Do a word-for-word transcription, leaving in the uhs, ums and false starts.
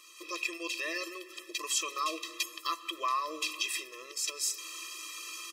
Para que o moderno, o profissional atual de finanças